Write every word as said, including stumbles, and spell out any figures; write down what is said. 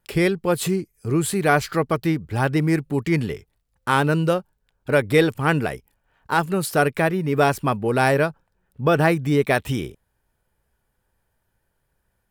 खेलपछि रुसी राष्ट्रपति भ्लादिमिर पुटिनले आनन्द र गेलफान्डलाई आफ्नो सरकारी निवासमा बोलाएर बधाई दिएका थिए।